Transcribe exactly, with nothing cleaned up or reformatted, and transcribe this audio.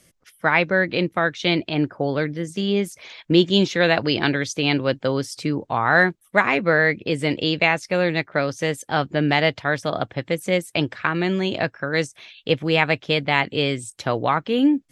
Freiberg infarction and Kohler disease, making sure that we understand what those two are. Freiberg is an avascular necrosis of the metatarsal epiphysis and commonly occurs if we have a kid that is toe walking.